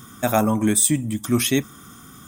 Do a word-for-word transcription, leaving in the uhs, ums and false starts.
à l'angle sud du clocher.